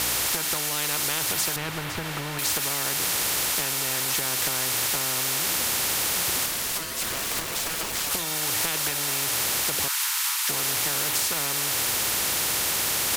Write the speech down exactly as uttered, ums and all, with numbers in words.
Got the lineup: Matheson, Edmonton, Gooley, Savard, and then Jacky, um, who had been the, the Jordan Harris. Um,